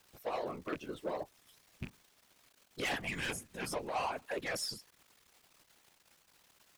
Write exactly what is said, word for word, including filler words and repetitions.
following Bridget as well. Yeah, I mean, there's, there's a lot. I guess